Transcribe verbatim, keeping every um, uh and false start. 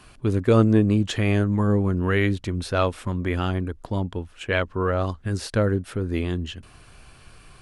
With a gun in each hand, Merwin raised himself from behind a clump of chaparral and started for the engine.